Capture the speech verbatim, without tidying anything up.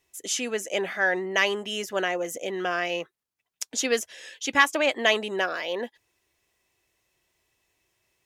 She was in her nineties when I was in my, she was, she passed away at ninety-nine.